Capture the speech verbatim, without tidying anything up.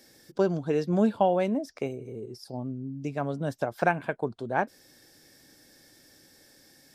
de mujeres muy jóvenes que son, digamos, nuestra franja cultural.